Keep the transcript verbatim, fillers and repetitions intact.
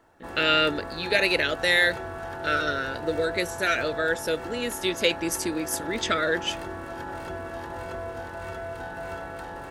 Um, you got to get out there. Uh, the work is not over, so please do take these two weeks to recharge.